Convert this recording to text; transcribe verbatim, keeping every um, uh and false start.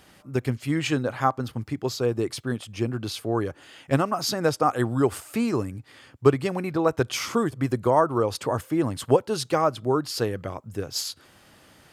the confusion that happens when people say they experience gender dysphoria. And I'm not saying that's not a real feeling, but again, we need to let the truth be the guardrails to our feelings. What does God's word say about this?